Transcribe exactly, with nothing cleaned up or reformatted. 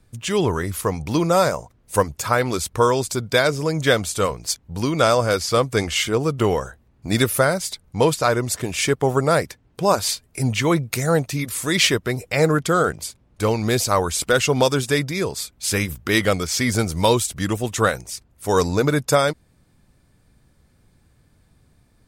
Jewelry from Blue Nile. From timeless pearls to dazzling gemstones, Blue Nile has something she'll adore. Need it fast? Most items can ship overnight. Plus, enjoy guaranteed free shipping and returns. Don't miss our special Mother's Day deals. Save big on the season's most beautiful trends. For a limited time,